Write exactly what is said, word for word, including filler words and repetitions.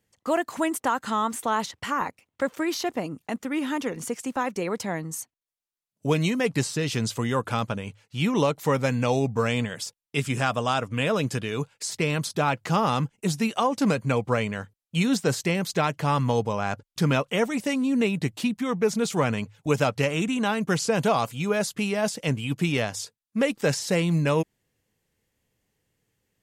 Go to quince.com slash pack for free shipping and three sixty-five day returns. When you make decisions for your company, you look for the no-brainers. If you have a lot of mailing to do, Stamps dot com is the ultimate no-brainer. Use the Stamps dot com mobile app to mail everything you need to keep your business running with up to eighty-nine percent off U S P S and U P S. Make the same no